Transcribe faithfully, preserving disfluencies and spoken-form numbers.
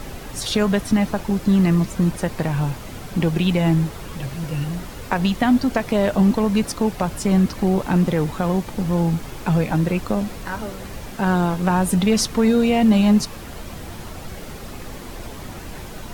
Z Všeobecné fakultní nemocnice Praha. Dobrý den. Dobrý den. A vítám tu také onkologickou pacientku Andreu Chaloupkovou. Ahoj, Andrejko. Ahoj. A vás dvě spojuje nejen